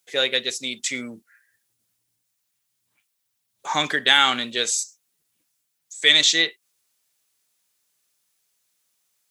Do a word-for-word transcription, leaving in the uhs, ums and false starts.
feel like I just need to hunker down and just finish it.